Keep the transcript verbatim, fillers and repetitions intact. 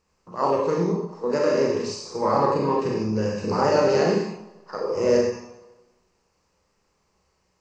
أعلى قمة هو جبل إيفرست، هو أعلى قمة في ال- في العالم يعني.